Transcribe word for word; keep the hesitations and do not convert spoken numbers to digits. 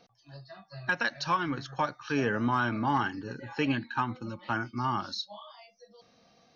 At that time it was quite clear in my own mind that the thing had come from the planet Mars.